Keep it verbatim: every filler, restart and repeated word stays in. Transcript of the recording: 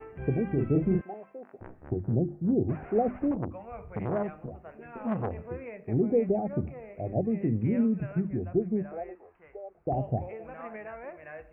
to make your business more efficient, which makes you less busy. Right Check, invoices, legal documents, and everything you need to keep your business running with Stamps dot com.